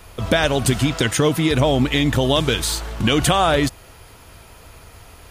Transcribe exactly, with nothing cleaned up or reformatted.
battled to keep their trophy at home in Columbus. No ties.